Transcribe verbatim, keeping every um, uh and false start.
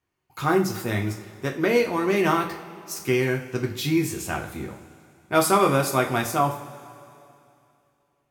kinds of things that may or may not scare the bejesus out of you. Now, some of us, like myself,